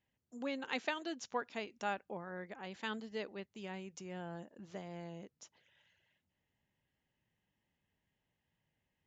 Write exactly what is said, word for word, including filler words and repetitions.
When I founded Sportkite dot org, I founded it with the idea that